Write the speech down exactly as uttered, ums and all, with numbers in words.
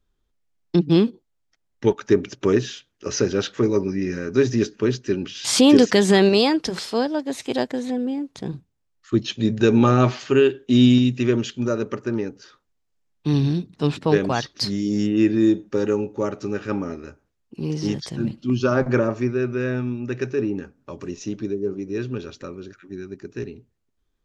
Uhum. pouco tempo depois, ou seja, acho que foi logo no dia, dois dias depois de termos Sim, ter do sido despedidos. casamento, foi logo a seguir ao casamento. Fui despedido da Mafre e tivemos que mudar de apartamento. Uhum. Vamos para um Tivemos que quarto. ir para um quarto na Ramada. E, portanto, Exatamente. tu já grávida da, da Catarina. Ao princípio da gravidez, mas já estavas grávida da Catarina.